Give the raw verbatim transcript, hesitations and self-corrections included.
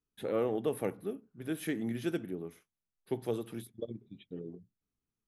Yani o da farklı. Bir de şey İngilizce de biliyorlar. Çok fazla turist falan gittiği için herhalde.